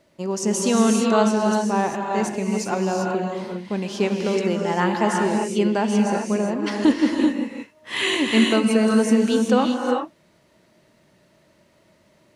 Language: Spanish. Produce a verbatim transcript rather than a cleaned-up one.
negociación y todas esas partes que hemos hablado con, con ejemplos de naranjas y de tiendas, si se acuerdan. Entonces los invito